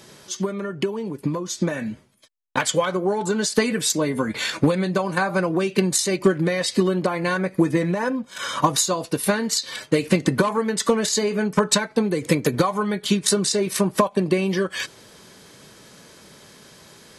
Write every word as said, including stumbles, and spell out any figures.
women are doing with most men. That's why the world's in a state of slavery. Women don't have an awakened sacred masculine dynamic within them of self-defense. They think the government's going to save and protect them. They think the government keeps them safe from fucking danger.